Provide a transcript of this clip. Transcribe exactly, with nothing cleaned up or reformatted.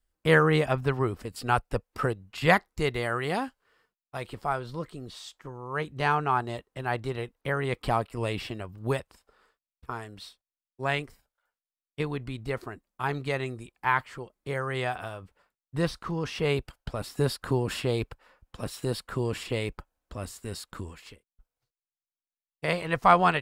area of the roof. It's not the projected area. Like if I was looking straight down on it and I did an area calculation of width times length, it would be different. I'm getting the actual area of this cool shape plus this cool shape plus this cool shape plus this cool shape. Okay, and if I want to